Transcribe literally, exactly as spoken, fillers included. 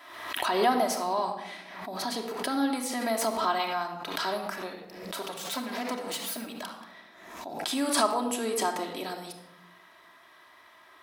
관련해서 어, 사실 북저널리즘에서 발행한 또 다른 글을 저도 추천을 해드리고 싶습니다. 어, 기후자본주의자들이라는 이